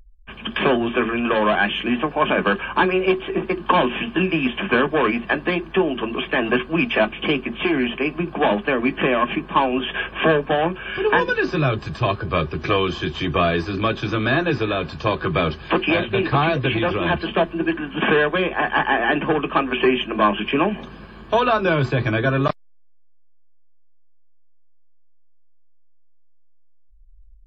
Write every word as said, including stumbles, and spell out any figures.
Closer in Laura Ashley's or whatever. I mean, it's, it, it golf is the least of their worries, and they don't understand that we chaps take it seriously. We go out there, we play our few pounds football. But a woman is allowed to talk about the clothes that she buys as much as a man is allowed to talk about but yes, uh, the car that he drives. She doesn't have to stop in the middle of the fairway and, and hold a conversation about it, you know? Hold on there a second. I got a lot.